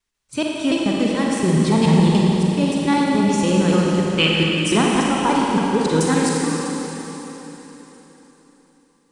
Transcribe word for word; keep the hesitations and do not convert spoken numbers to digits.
せんきゅうひゃくさんすんじゃねんにねんスペースナインで未成のよんきゅってスランタのパリックを助産した。